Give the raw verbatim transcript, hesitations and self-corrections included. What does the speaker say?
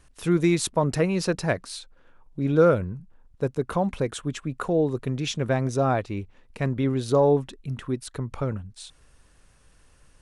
Through these spontaneous attacks, we learn that the complex which we call the condition of anxiety can be resolved into its components.